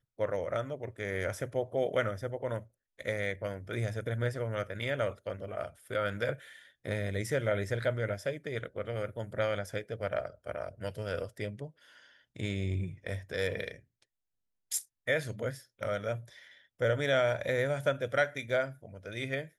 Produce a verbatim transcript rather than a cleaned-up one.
corroborando porque hace poco, bueno, hace poco no, eh, cuando te dije, hace tres meses cuando la tenía, la- cuando la fui a vender, eh, le hice, la- le hice el cambio del aceite y recuerdo haber comprado el aceite para, para motos de dos tiempos y este, eso pues, la verdad. Pero mira, es bastante práctica, como te dije.